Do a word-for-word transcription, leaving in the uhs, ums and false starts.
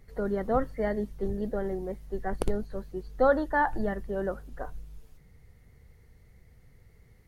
historiador se ha distinguido en la investigación sociohistórica y arqueológica.